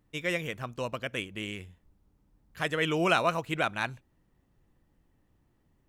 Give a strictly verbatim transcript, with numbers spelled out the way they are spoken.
นี่ก็ยังเห็นทำตัวปกติดีใครจะไปรู้แหละว่าเขาคิดแบบนั้น